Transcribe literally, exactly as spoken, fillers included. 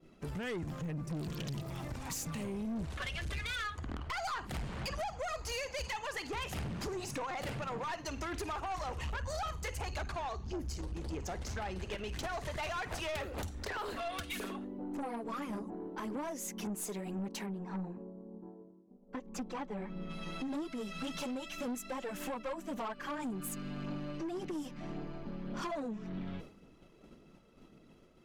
Brave gentleman. Stain. Putting us through now. Ella! In what world do you think that was a yes? Please go ahead and put a random through to my holo. I'd love to take a call. You two idiots are trying to get me killed today, aren't you? Oh, you. For a while, I was considering returning home. But together, maybe we can make things better for both of our kinds. Maybe home